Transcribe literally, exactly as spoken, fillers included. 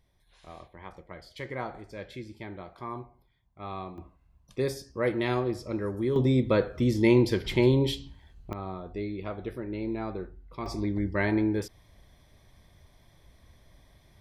uh, for half the price. Check it out. It's at cheesy cam dot com. Um, this right now is under Wieldy, but these names have changed. Uh, they have a different name now. They're constantly rebranding this.